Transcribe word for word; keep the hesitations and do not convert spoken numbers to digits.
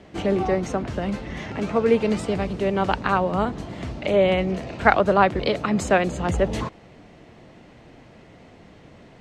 Clearly doing something. I'm probably going to see if I can do another hour in Pret or the library. It, I'm so indecisive.